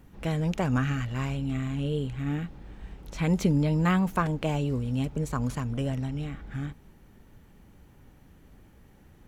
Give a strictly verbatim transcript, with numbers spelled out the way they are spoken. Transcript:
แกตั้งแต่มหาลัยไงฮะฉันถึงยังนั่งฟังแกอยู่อย่างเงี้ยเป็นสองสามเดือนแล้วเนี่ยฮะ